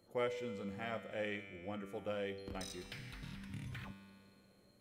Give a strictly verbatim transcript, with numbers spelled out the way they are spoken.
questions, and have a wonderful day. Thank you.